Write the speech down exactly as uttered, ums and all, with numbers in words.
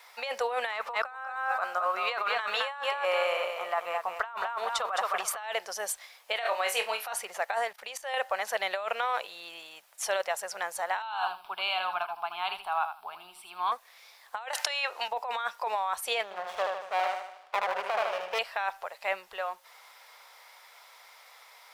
Bien, tuve una época cuando vivía con una amiga que, en la que comprábamos mucho para frizar, entonces era como decís, muy fácil, sacás del freezer, pones en el horno y solo te haces una ensalada, un puré, algo para acompañar y estaba buenísimo. Ahora estoy un poco más como haciendo, lentejas, por ejemplo.